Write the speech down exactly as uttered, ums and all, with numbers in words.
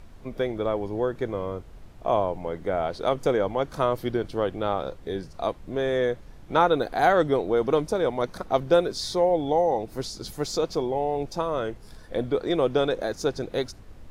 thing that I was working on. Oh my gosh, I'm telling you, my confidence right now is up, man. Not in an arrogant way, but I'm telling you, my I've done it so long for for such a long time, and you know, done it at such an ex